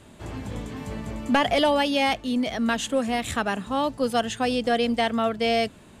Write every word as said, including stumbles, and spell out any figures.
بر علاوه این مشروع خبرها گزارش هایی داریم در مورد